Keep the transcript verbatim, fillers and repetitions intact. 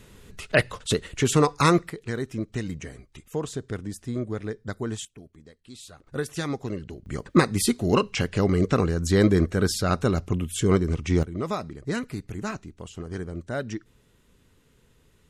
Ecco, sì, ci sono anche le reti intelligenti, forse per distinguerle da quelle stupide, chissà, restiamo con il dubbio. Ma di sicuro c'è che aumentano le aziende interessate alla produzione di energia rinnovabile e anche i privati possono avere vantaggi